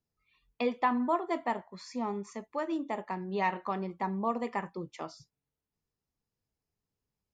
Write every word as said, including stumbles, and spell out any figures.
El tambor de percusión se puede intercambiar con el tambor de cartuchos.